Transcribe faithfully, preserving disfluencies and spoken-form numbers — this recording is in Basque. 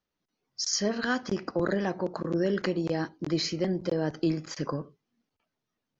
Zergatik horrelako krudelkeria disidente bat hiltzeko?